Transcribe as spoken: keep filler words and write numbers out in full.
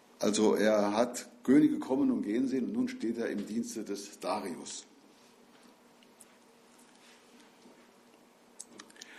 Also er hat Könige kommen und gehen sehen und nun steht er im Dienste des Darius.